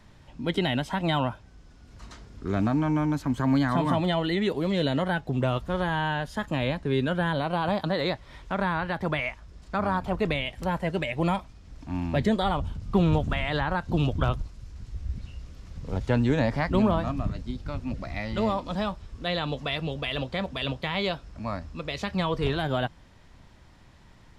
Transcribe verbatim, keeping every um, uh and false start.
với chiếc này nó sát nhau rồi. Là nó nó nó song song với nhau. Song song với nhau, ví dụ giống như là nó ra cùng đợt, nó ra sát ngày á, thì vì nó ra là ra đấy, anh thấy đấy, nó ra nó ra theo bè, nó à. ra theo cái bè, ra theo cái bè của nó. Ừ. Và chứng tỏ là cùng một bè là ra cùng một đợt. Là trên dưới này khác. Đúng rồi. Nó là chỉ có một bè. Đúng không? Anh thấy không? Đây là một bè, một bè là một trái, một bè là một trái chưa? Đúng rồi. Mấy bè sát nhau thì nó là gọi là